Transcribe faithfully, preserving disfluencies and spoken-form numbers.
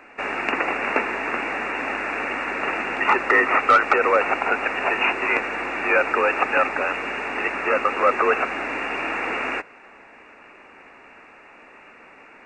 пять ноль один семьсот семьдесят четыре, девятка восьмерка, девятьсот двадцать восемь.